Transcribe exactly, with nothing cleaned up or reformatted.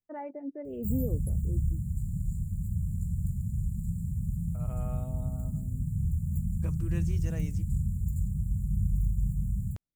Right answer as ही होगा, as ही। Computer जी जरा easy